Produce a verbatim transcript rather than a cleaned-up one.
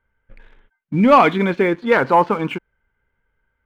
No, I was just gonna say it's yeah, it's also interesting.